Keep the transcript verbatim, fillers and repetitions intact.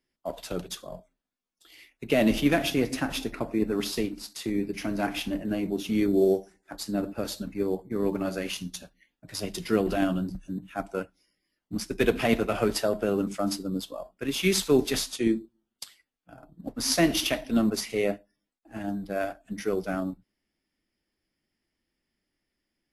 October twelfth. Again, if you've actually attached a copy of the receipt to the transaction, it enables you or perhaps another person of your, your organization to, like I say, to drill down and, and have the, almost the bit of paper, the hotel bill in front of them as well. But it's useful just to um, sense check the numbers here and, uh, and drill down